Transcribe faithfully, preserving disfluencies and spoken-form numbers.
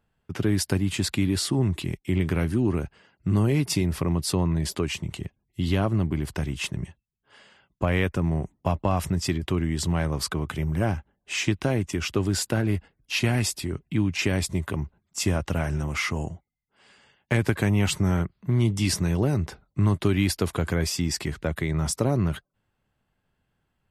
некоторые исторические рисунки или гравюры, но эти информационные источники явно были вторичными. Поэтому, попав на территорию Измайловского Кремля, считайте, что вы стали частью и участником театрального шоу. Это, конечно, не Диснейленд, но туристов как российских, так и иностранных